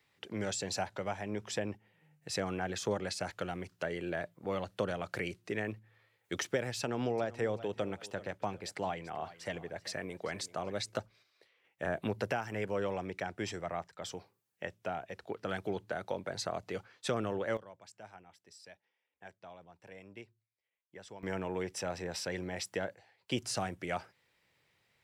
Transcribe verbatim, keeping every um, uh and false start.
myös sen sähkövähennyksen. Se on näille suorille sähkölämmittäjille voi olla todella kriittinen. Yksi perhe sanoi mulle, että he joutuu todennäköisesti hakemaan pankista lainaa selvitäkseen niin kuin ensi talvesta. Mutta tämähän ei voi olla mikään pysyvä ratkaisu, että, että tällainen kuluttajakompensaatio. Se on ollut Euroopassa tähän asti, se näyttää olevan trendi. Ja Suomi on ollut itse asiassa ilmeisesti kitsaimpia